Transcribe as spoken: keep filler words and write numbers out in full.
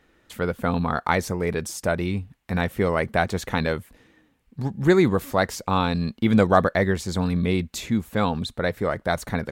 for the film are isolated study. And I feel like that just kind of r- really reflects on, even though Robert Eggers has only made two films, but I feel like that's kind of the